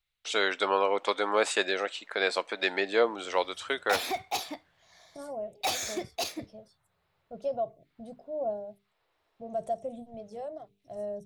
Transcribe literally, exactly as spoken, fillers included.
Je, je demanderai autour de moi s'il y a des gens qui connaissent un peu des médiums ou ce genre de trucs. Ouais. Ah ouais, ok, ok. Ok, bon, du coup, euh, bon bah t'appelles une médium, euh,